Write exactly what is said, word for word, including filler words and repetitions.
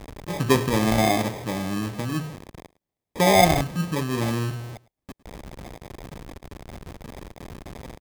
أحدث ما أعرف مثلا